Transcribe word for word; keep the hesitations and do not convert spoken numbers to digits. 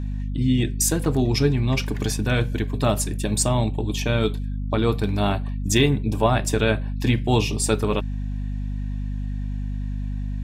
И с этого уже немножко проседают по репутации, тем самым получают полеты на день, два-три позже с этого.